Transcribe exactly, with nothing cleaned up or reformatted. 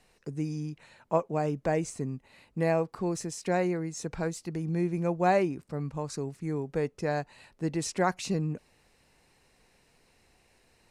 the Otway Basin. Now, of course, Australia is supposed to be moving away from fossil fuel, but uh, the destruction